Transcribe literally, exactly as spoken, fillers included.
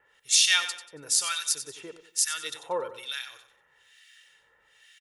His shout, in the silence of the ship, sounded horribly loud.